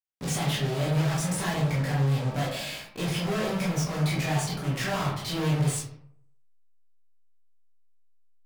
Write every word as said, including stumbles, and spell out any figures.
essentially, and you have some side income coming in, but if your income is going to drastically drop during this